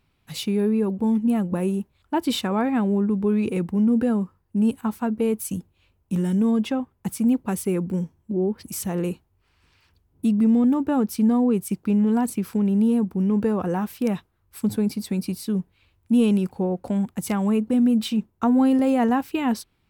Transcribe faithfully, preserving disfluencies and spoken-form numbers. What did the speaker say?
àṣeyọrí ọgbọ́n ní àgbáyé láti ṣàwárí àwọn olúborí ẹ̀bùn Nobel ní álífábẹ́ẹ̀tì, ìlànà ọjọ́ àti nípasẹ̀ ẹ̀bùn wo ìsàlẹ̀. Ìgbìmọ̀ Nobel ti Norway ti pinnu láti fúnni ní ẹ̀bùn Nobel àlàáfíà fún twenty twenty-two ní ẹnì kọ̀ọ̀kan àti àwọn ẹgbẹ́ méjì. Àwọn ẹlẹ́yẹ àlàáfíà